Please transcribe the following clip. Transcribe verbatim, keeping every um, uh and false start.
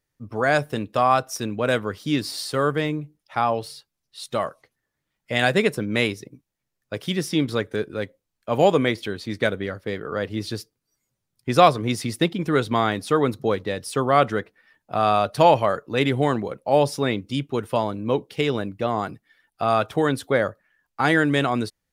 breath and thoughts and whatever, he is serving House Stark. And I think it's amazing. Like, he just seems like the, like, of all the maesters, he's got to be our favorite, right? He's just, he's awesome. He's, he's thinking through his mind. Serwyn's boy dead. Sir Roderick, uh, Tallheart, Lady Hornwood, all slain. Deepwood fallen. Moat Caelan gone. Uh, Torrhen Square. Iron Men on the